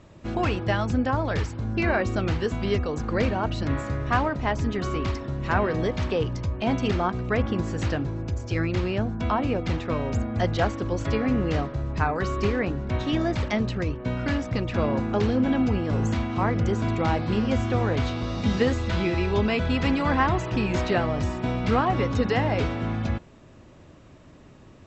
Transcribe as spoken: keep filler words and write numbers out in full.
forty thousand dollars. Here are some of this vehicle's great options: power passenger seat, power lift gate, anti-lock braking system, steering wheel audio controls, adjustable steering wheel, power steering, keyless entry, cruise control, aluminum wheels, hard disk drive media storage. This beauty will make even your house keys jealous. Drive it today.